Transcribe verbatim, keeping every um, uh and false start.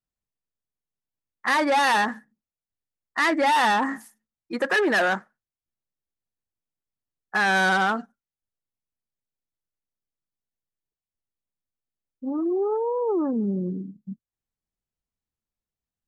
Ah, ya. Ah, ya. ¿Y está terminado? Ah. Mm.